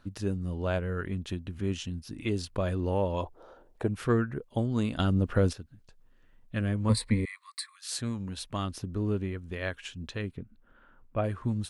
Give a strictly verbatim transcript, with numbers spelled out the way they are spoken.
in the latter into divisions is by law conferred only on the president, and I must be able to assume responsibility of the action taken, by whom